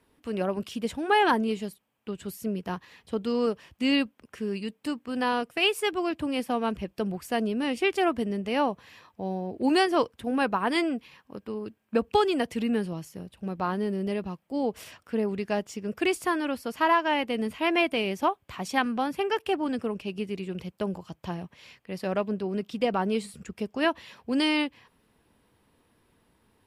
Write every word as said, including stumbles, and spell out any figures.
분 여러분 기대 정말 많이 해주셔도 좋습니다. 저도 늘 그 유튜브나 페이스북을 통해서만 뵙던 목사님을 실제로 뵀는데요. 어, 오면서 정말 많은 어, 또 몇 번이나 들으면서 왔어요. 정말 많은 은혜를 받고 그래 우리가 지금 크리스찬으로서 살아가야 되는 삶에 대해서 다시 한번 생각해보는 그런 계기들이 좀 됐던 것 같아요. 그래서 여러분도 오늘 기대 많이 해주셨으면 좋겠고요. 오늘